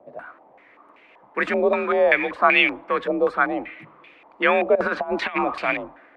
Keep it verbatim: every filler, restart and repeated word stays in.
우리 중고등부의 목사님 또 전도사님, 영어과에서 장차 목사님,